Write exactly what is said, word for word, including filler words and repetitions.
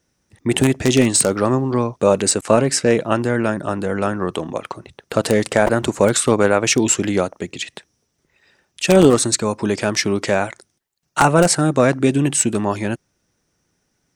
میتونید پیج اینستاگراممون رو به آدرس فارکسوی آندرلاین آندرلاین رو دنبال کنید تا ترید کردن تو فارکس رو به روش اصولی یاد بگیرید. چرا درست نیست که با پول کم شروع کرد؟ اول از همه باید بدونید سود ماهیانه